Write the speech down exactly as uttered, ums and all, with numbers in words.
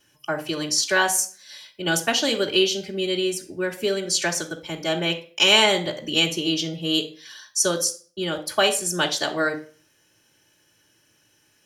are feeling stress. You know, especially with Asian communities, we're feeling the stress of the pandemic and the anti-Asian hate. So it's, you know, twice as much that we're